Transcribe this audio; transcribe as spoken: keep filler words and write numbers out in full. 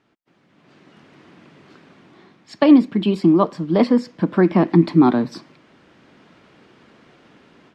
Spain is producing lots of lettuce, paprika and tomatoes.